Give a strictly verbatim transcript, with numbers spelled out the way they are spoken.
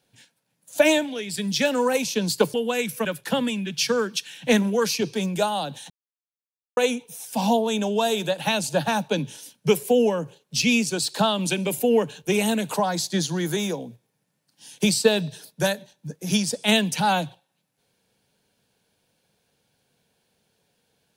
families and generations to fall away from of coming to church and worshiping God. Great falling away that has to happen before Jesus comes and before the Antichrist is revealed. He said that he's anti